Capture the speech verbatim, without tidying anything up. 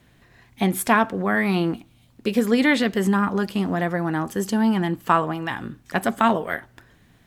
and stop worrying, because leadership is not looking at what everyone else is doing and then following them. That's a follower.